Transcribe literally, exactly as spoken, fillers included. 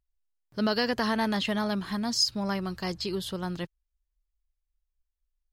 Lembaga Ketahanan Nasional Lemhanas mulai mengkaji usulan revisi